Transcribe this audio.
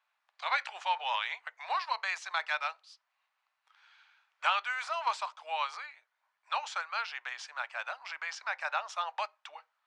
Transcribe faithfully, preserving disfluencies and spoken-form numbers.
Travaille trop fort pour rien. Moi, je vais baisser ma cadence. Dans deux ans, on va se recroiser. Non seulement j'ai baissé ma cadence, j'ai baissé ma cadence en bas de toi.